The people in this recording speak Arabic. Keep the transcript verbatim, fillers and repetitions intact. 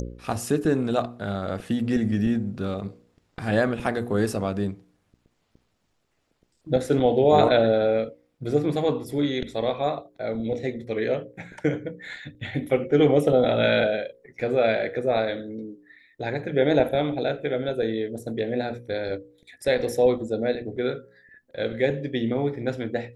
حسيت ان لا، آه، في جيل جديد آه، هيعمل حاجة كويسة بعدين. نفس الموضوع هو آه، بالذات مصطفى الدسوقي بصراحة آه، مضحك بطريقة. اتفرجت له مثلا على كذا كذا من الحاجات اللي بيعملها، فاهم؟ حلقات اللي بيعملها زي مثلا بيعملها في ساقية الصاوي في الزمالك وكده. آه، بجد بيموت الناس من الضحك.